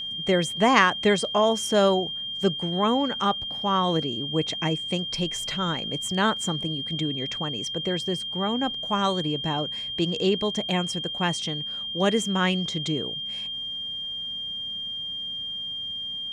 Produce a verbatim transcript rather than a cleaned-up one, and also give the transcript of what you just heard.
there's that. There's also the grown-up quality, which I think takes time. It's not something you can do in your twenties, but there's this grown-up quality about being able to answer the question, what is mine to do?